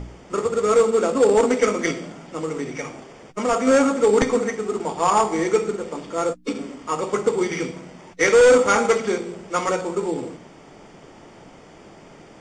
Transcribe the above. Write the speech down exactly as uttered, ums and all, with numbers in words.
നൃത്തത്തിന് വേറെ ഒന്നുമില്ല. അത് ഓർമ്മിക്കണമെങ്കിൽ നമ്മൾ ഇവിടെ ഇരിക്കണം. നമ്മൾ അതിവേഗത്തിൽ ഓടിക്കൊണ്ടിരിക്കുന്ന ഒരു മഹാവേഗത്തിന്റെ സംസ്കാരത്തിൽ അകപ്പെട്ടു പോയിരിക്കുന്നു. ഏതോ ഒരു ഫാൻ ബെൽറ്റ് നമ്മളെ കൊണ്ടുപോകുന്നു.